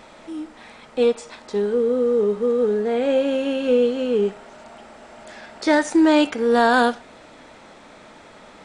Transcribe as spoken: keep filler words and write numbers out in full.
It's too late. Just make love.